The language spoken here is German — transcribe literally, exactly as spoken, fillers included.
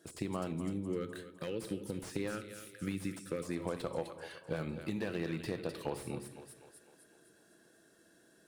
das Thema New Work aus? Wo kommt es her? Wie sieht es quasi heute auch ähm, in der Realität da draußen aus?